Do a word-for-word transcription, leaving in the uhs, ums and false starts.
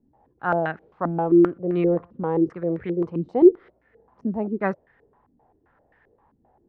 uh, from the New York Times giving a presentation. And thank you guys.